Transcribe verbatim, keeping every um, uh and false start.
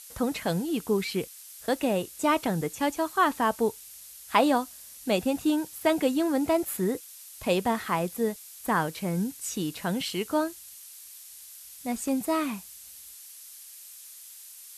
童成语故事和给家长的悄悄话发布，还有每天听三个英文单词，陪伴孩子早晨起床时光。那现在